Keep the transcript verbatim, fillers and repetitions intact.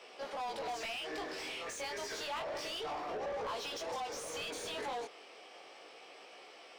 Pronto momento, sendo que aqui a gente pode se desenvolver